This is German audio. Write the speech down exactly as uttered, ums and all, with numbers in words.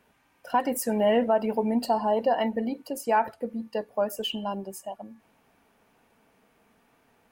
Traditionell war die Rominter Heide ein beliebtes Jagdgebiet der preußischen Landesherren.